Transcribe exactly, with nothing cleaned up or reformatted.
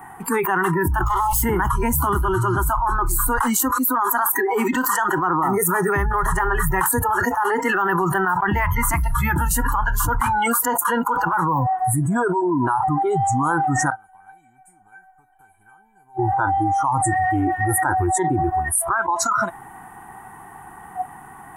তো এই কারণে গ্রেফতার করা হয়েছে নাকি গাইস তলে তলে চলতেছে অন্য কিছু। তো এইসব কিছুর আনসার আজকে এই ভিডিওতে জানতে পারবা। গাইস ভাই ভাই আমি not a journalist, that's why তোমাদেরকে তালে তেল বানাই বলতে না পারলে অ্যাট লিস্ট একটা ক্রিয়েটর হিসেবে তোমাদেরকে সঠিক নিউজটা এক্সপ্লেইন করতে পারবো। ভিডিও এবং নাটকে জুয়ার প্রচার তার দুই সহযোগীকে গ্রেফতার করেছে ডিবি পুলিশ প্রায় বছরখানেক